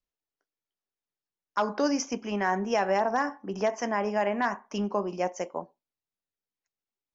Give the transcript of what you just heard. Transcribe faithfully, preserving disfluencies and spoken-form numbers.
Autodiziplina handia behar da bilatzen ari garena tinko bilatzeko.